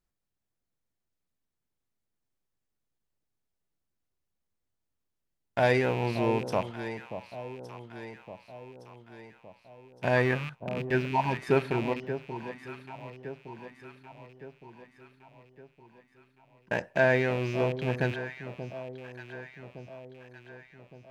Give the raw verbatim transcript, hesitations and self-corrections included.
ايوه مظبوط صح. ايوه كسب واحد صفر برضه. ايوه بالظبط ما كانش.